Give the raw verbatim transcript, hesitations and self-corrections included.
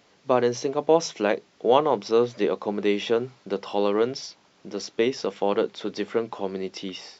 but in Singapore's flag one observes the accommodation the tolerance the space afforded to different communities